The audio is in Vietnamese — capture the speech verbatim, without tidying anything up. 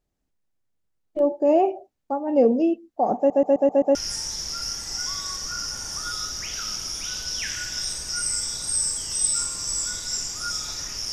thì ok. Còn mà nếu như có tới tới tới tới tới tới